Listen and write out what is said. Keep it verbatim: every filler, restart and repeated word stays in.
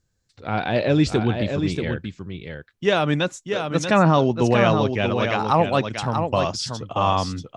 I, at least it would be. Uh, for at least me, it Eric. would be for me, Eric. Yeah, I mean that's yeah. I mean that's, that's kind of how the way I look at it. Like I don't like the term bust. Um.